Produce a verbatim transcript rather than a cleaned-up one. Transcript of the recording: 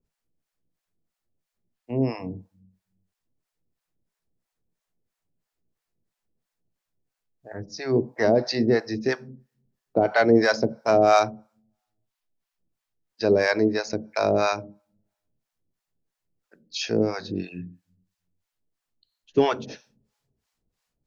हुँ। ऐसी वो क्या चीज़ है जिसे काटा नहीं जा सकता, जलाया नहीं जा सकता? अच्छा जी। सोंच।